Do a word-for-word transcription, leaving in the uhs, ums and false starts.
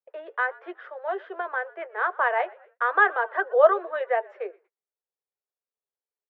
এই আর্থিক সময়সীমা মানতে না পারায় আমার মাথা গরম হয়ে যাচ্ছে।